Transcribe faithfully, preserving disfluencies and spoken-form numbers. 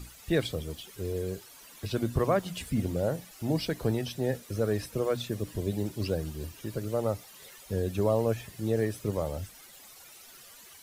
Pierwsza rzecz. Żeby prowadzić firmę, muszę koniecznie zarejestrować się w odpowiednim urzędzie, czyli tak zwana działalność nierejestrowana.